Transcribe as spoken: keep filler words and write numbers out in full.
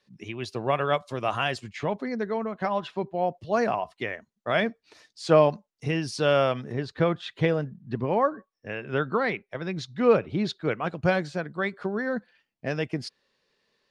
he was the runner-up for the Heisman Trophy, and they're going to a college football playoff game, right? So his um, his coach, Kalen DeBoer, uh, they're great. Everything's good. He's good. Michael Penix has had a great career, and they can